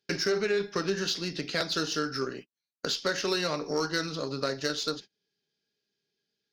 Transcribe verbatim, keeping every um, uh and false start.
contributed prodigiously to cancer surgery, especially on organs of the digestive